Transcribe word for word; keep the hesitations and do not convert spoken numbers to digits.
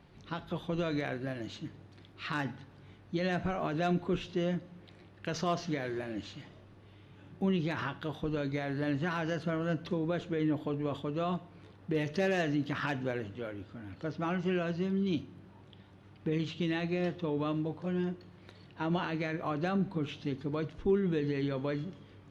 حق خدا گردنشه. حد یه نفر آدم کشته، قصاص گردنشه. اونی که حق خدا گردنشه، حضرت فرمودن توبهش بین خود و خدا بهتر از این که حد برش جاری کنن. پس معلومه لازم نی به هیچ کی نگه توبه بکنه. اما اگر آدم کشته که باید پول بده یا باید